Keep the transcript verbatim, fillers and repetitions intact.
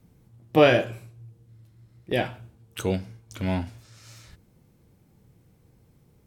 But, yeah. Cool. Come on.